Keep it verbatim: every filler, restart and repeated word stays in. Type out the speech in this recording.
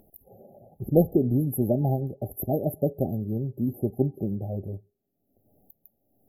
Ich möchte in diesem Zusammenhang auf zwei Aspekte eingehen, die ich für grundlegend halte.